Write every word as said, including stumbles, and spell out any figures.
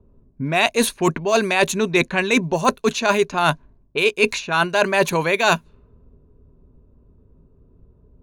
ਮੈਂ ਇਸ football match ਨੂੰ ਦੇਖਣ ਲਈ ਬਹੁਤ ਉਤਸ਼ਾਹਿਤ ਹਾਂ! ਇਹ ਇੱਕ ਸ਼ਾਨਦਾਰ ਮੈਚ ਹੋਵੇਗਾ।